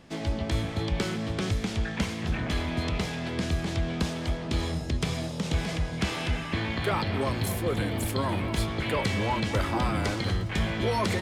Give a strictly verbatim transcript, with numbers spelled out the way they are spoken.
Got one foot in front, got one behind, walking